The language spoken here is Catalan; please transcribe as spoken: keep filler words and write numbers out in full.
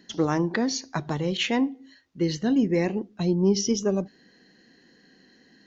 blanques apareixen des de l'hivern a inicis de la primavera.